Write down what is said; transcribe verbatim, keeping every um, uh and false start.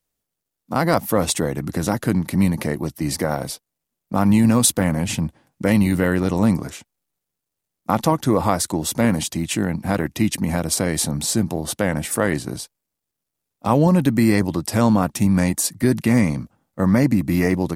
I got frustrated because I couldn't communicate with these guys. I knew no Spanish, and they knew very little English. I talked to a high school Spanish teacher and had her teach me how to say some simple Spanish phrases. I wanted to be able to tell my teammates, "Good game," or maybe be able to